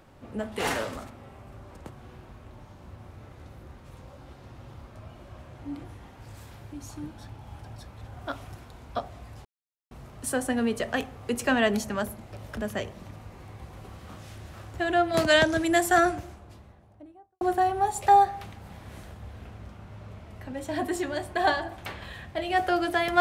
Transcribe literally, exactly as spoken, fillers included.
なんて言うんだろうな、ああスタッフさんが見えちゃう。はい、内カメラにしてますください。フロムをご覧の皆さんありがとうございました。壁シャ外しました。ありがとうございます。